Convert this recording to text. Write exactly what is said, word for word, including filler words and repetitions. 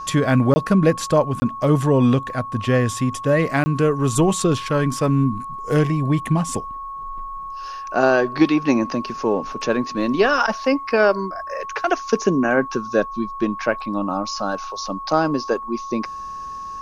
To and welcome. Let's start with an overall look at the J S E today and uh, resources showing some early weak muscle. Uh, good evening, and thank you for, for chatting to me. And yeah, I think um, it kind of fits a narrative that we've been tracking on our side for some time, is that we think